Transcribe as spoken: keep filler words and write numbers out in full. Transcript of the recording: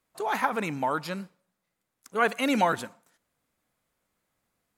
do I have any margin? Do I have any margin?